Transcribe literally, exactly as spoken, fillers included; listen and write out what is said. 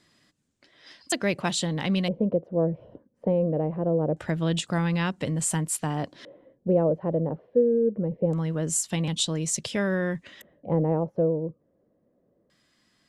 That's a great question. I mean, I think it's worth saying that I had a lot of privilege growing up in the sense that we always had enough food. My family was financially secure. And I also